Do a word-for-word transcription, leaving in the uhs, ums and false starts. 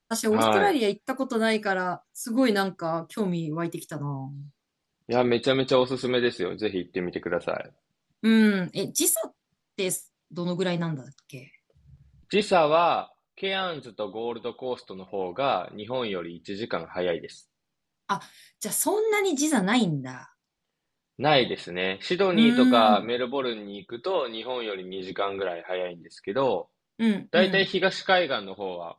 私、オーストラはい。リア行ったことないから、すごいなんか興味湧いてきたな。いや、めちゃめちゃおすすめですよ。ぜひ行ってみてください。うん。え、時差ってどのぐらいなんだっけ？時差は、ケアンズとゴールドコーストの方が日本よりいちじかん早いです。あ、じゃあそんなに時差ないんだ。ないですね。シドうニーとかーん。メルボルンに行くと日本よりにじかんぐらい早いんですけど、うん、うだいたいん。東海岸の方は